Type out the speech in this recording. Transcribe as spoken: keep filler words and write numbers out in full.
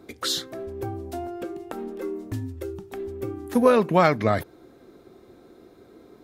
The World Wildlife